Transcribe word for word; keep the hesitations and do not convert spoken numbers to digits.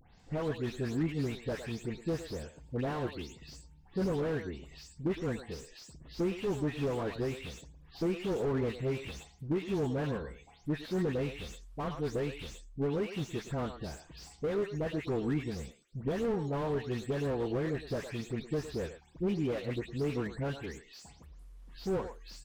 Television reasoning section consists of analogies, similarities, differences, spatial visualization, spatial orientation, visual memory, discrimination, observation, relationship concepts, arithmetical reasoning. General knowledge and general awareness section consists of India and its neighboring countries. Sports,